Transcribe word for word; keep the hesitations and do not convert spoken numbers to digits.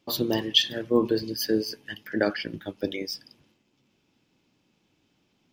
He also managed several businesses and production companies.